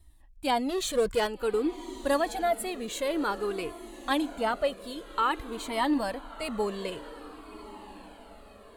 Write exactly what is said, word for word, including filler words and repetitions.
त्यांनी श्रोत्यांकडून प्रवचनाचे विषय मागवले आणि त्यापैकी आठ विषयांवर ते बोलले.